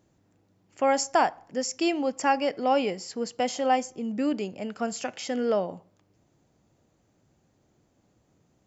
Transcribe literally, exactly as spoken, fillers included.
for a start the scheme will target lawyers who specialise in building and construction law